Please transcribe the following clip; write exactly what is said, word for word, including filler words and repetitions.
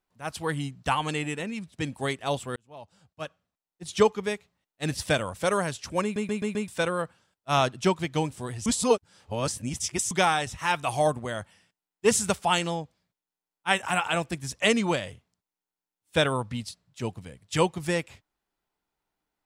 That's where he dominated, and he's been great elsewhere as well. But it's Djokovic and it's Federer. Federer has twenty. Federer, uh, Djokovic going for his. These guys have the hardware. This is the final. I, I, I don't think there's any way Federer beats Djokovic. Djokovic,